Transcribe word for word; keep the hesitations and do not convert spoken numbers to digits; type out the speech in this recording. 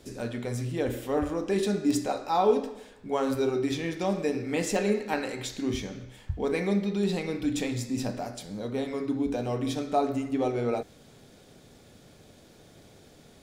As you can see here, first rotation, distal out. Once the rotation is done, then mesial in and extrusion. What I'm going to do is I'm going to change this attachment. Okay, I'm going to put an horizontal gingival bevel